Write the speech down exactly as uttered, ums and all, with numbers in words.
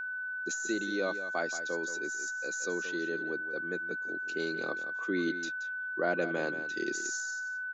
The city of Phaistos is associated with the mythical king of Crete, Rhadamanthys.